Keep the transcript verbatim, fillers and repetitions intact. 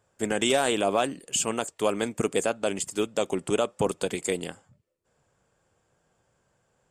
Mineria i la vall són actualment propietat de l'Institut de Cultura Porto-riquenya.